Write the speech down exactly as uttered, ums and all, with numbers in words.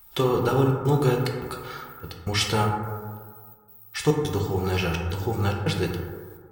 то довольно многое так, потому что что это духовная жажда? Духовная жажда – это